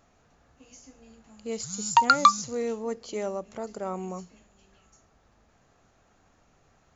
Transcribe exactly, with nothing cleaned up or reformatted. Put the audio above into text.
я стесняюсь своего тела программа